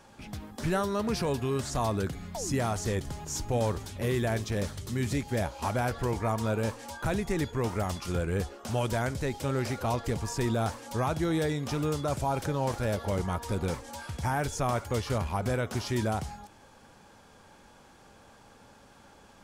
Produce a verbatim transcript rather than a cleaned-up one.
Planlamış olduğu sağlık, siyaset, spor, eğlence, müzik ve haber programları, kaliteli programcıları, modern teknolojik altyapısıyla radyo yayıncılığında farkını ortaya koymaktadır. Her saat başı haber akışıyla